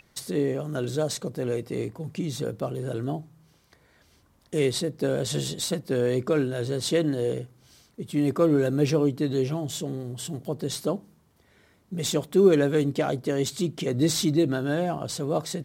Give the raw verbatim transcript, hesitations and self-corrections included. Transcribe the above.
C'était en Alsace quand elle a été conquise par les Allemands. Et cette, cette école alsacienne est, est une école où la majorité des gens sont, sont protestants. Mais surtout, elle avait une caractéristique qui a décidé ma mère, à savoir que